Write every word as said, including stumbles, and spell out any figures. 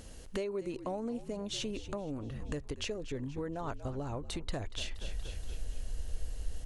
They were the only things she owned that the children were not allowed to touch.